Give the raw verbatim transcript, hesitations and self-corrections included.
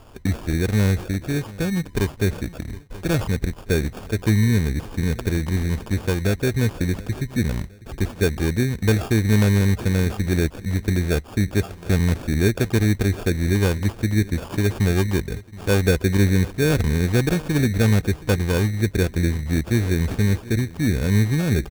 И Северная Осетия станет представителем. Страшно представить, с какой ненавистью некоторые грузинские солдаты относились к осетинам. Спустя годы большое внимание начинает уделять детализации тех сцен насилия, которые происходили в августе две тысячи восьмого года. Солдаты грузинской армии забрасывали гранаты в подвал, где прятались дети, женщины, старики. Они знали,